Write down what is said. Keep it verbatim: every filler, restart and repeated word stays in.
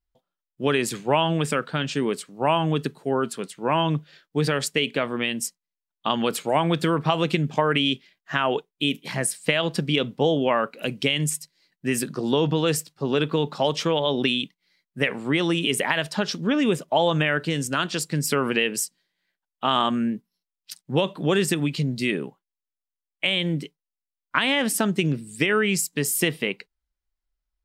what is wrong with our country, what's wrong with the courts, what's wrong with our state governments, um, what's wrong with the Republican Party, how it has failed to be a bulwark against this globalist political cultural elite that really is out of touch really with all Americans, not just conservatives. Um, what what is it we can do? And I have something very specific